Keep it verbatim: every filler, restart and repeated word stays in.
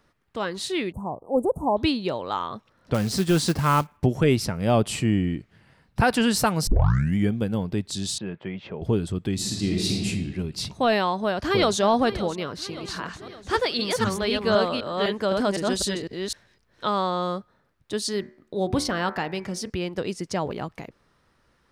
短视与逃，我觉得逃避有啦。短视就是他不会想要去，他就是丧失于原本那种对知识的追求，或者说对世界的兴趣与热情。会哦，会哦，他有时候会鸵鸟心态。他的隐藏的一个人格特质就是，呃，就是我不想要改变，可是别人都一直叫我要改变。